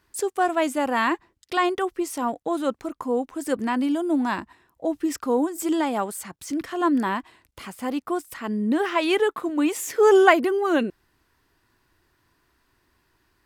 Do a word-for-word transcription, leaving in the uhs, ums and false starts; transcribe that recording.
सुपारवाइजारआ client अफिसआव अजदफोरखौ फोजोबनानैल' नङा, अफिसखौ जिल्लायाव साबसिन खालामना थासारिखौ सान्नो हायै रोखोमै सोलायदोंमोन।